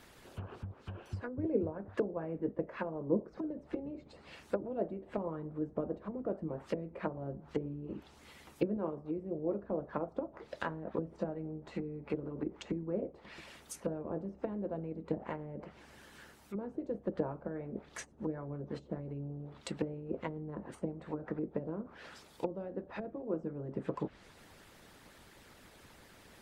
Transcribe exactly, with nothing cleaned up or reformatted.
So I really like the way that the colour looks when it's finished, but what I did find was by the time I got to my third colour, the even though I was using watercolour cardstock, uh, it was starting to get a little bit too wet. So I just found that I needed to add mostly just the darker inks where I wanted the shading to be, and that seemed to work a bit better. Although the purple was a really difficult